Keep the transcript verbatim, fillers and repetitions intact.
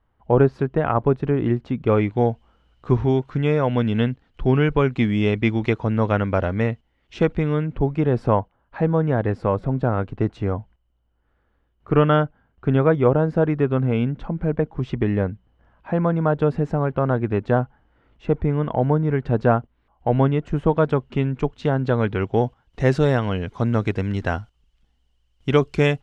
어렸을 때 아버지를 일찍 여의고 그 후 그녀의 어머니는 돈을 벌기 위해 미국에 건너가는 바람에 셰핑은 독일에서 할머니 아래서 성장하게 되지요. 그러나 그녀가 열한 살이 되던 해인 천팔백구십일 년 할머니마저 세상을 떠나게 되자 셰핑은 어머니를 찾아 어머니의 주소가 적힌 쪽지 한 장을 들고 대서양을 건너게 됩니다. 이렇게